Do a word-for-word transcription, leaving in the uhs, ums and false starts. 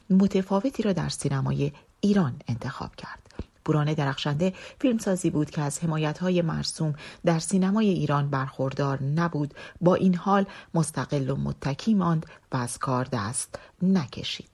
متفاوتی را در سینمای ایران انتخاب کرد. بوران درخشنده فیلمسازی بود که از حمایت‌های مرسوم در سینمای ایران برخوردار نبود، با این حال مستقل و متکی ماند و از کار دست نکشید.